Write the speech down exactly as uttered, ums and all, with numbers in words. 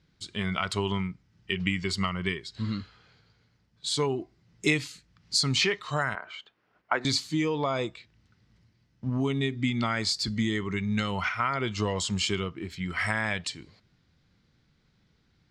and I told him it'd be this amount of days. Mm-hmm. So if some shit crashed, I just feel like, wouldn't it be nice to be able to know how to draw some shit up if you had to?